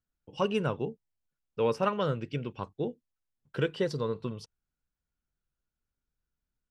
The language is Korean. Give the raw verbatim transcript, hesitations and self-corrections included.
확인하고 너가 사랑받는 느낌도 받고 그렇게 해서 너는 좀